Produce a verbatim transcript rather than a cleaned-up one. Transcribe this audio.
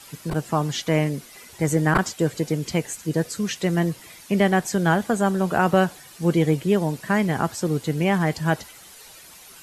Reform stellen. Der Senat dürfte dem Text wieder zustimmen. In der Nationalversammlung aber, wo die Regierung keine absolute Mehrheit hat,